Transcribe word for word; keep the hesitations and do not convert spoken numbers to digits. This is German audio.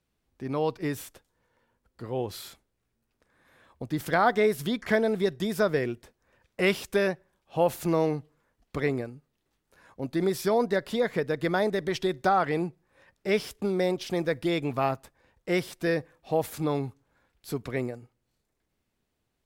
Die Not ist groß. Und die Frage ist, wie können wir dieser Welt echte Hoffnung bringen? Und die Mission der Kirche, der Gemeinde besteht darin, echten Menschen in der Gegenwart echte Hoffnung zu bringen.